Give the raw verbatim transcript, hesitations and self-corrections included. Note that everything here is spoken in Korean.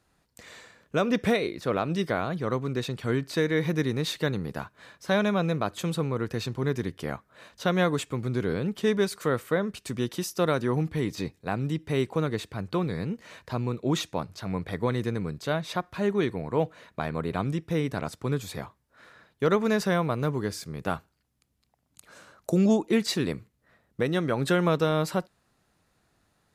람디페이, 저 람디가 여러분 대신 결제를 해드리는 시간입니다. 사연에 맞는 맞춤 선물을 대신 보내드릴게요. 참여하고 싶은 분들은 케이비에스 쿨 에프엠, 비투비의 키스 더 라디오 홈페이지 람디페이 코너 게시판 또는 단문 오십 원, 장문 백 원이 드는 문자 샵 팔구일공으로 말머리 람디페이 달아서 보내주세요. 여러분의 사연 만나보겠습니다. 공구일칠님, 매년 명절마다 사